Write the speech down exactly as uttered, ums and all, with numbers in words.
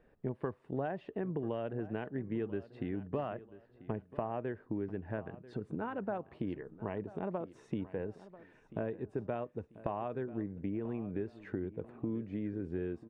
You know, for flesh and blood has not revealed this to you, but my Father who is in heaven. So it's not about Peter, right? It's not about Cephas. Uh, it's about the Father revealing this truth of who Jesus is